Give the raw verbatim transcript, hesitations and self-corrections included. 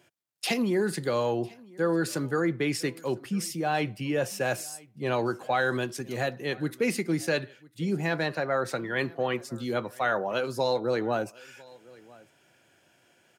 ten years ago, there were some very basic O P C I D S S, you know, requirements that you had, which basically said, do you have antivirus on your endpoints and do you have a firewall? That was all it really was.